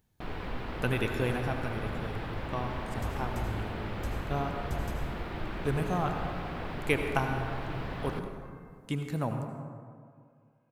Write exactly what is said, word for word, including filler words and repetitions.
ตอนเด็กๆเคยนะครับตอนเด็กๆเคยก็สารภาพก็หรือไม่ก็เก็บตังค์อดกินขนม